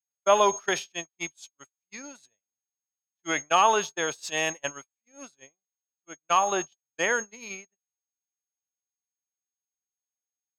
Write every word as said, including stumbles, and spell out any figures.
fellow Christian keeps refusing to acknowledge their sin and refusing to acknowledge their need